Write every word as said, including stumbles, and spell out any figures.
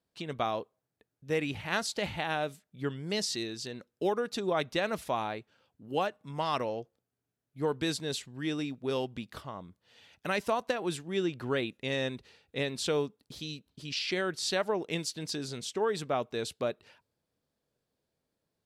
about that he has to have your misses in order to identify what model your business really will become. And I thought that was really great. And and so he he shared several instances and stories about this, but